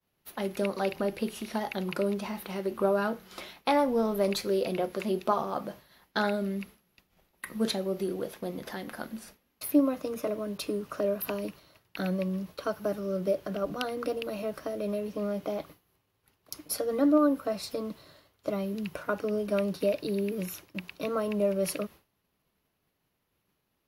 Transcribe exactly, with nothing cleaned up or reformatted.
I don't like my pixie cut. I'm going to have to have it grow out, and I will eventually end up with a bob, um, which I will deal with when the time comes. A few more things that I wanted to clarify um, and talk about a little bit about why I'm getting my hair cut and everything like that. So the number one question that I'm probably going to get is, am I nervous or